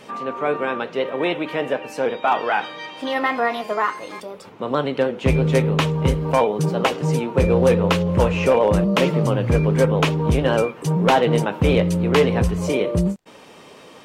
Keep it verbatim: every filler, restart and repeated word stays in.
In the programme I did a Weird Weekends episode about rap. Can you remember any of the rap that you did? My money don't jiggle jiggle, it folds. I like to see you wiggle wiggle, for sure. It makes me wanna dribble dribble. You know, riding in my Fiat, you really have to see it.